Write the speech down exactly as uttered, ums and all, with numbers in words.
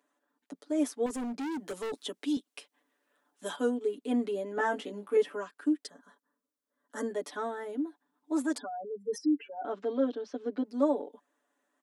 The place was indeed the Vulture Peak, the holy Indian mountain Gridhrakutta, and the time was the time of the Sutra of the Lotus of the Good Law.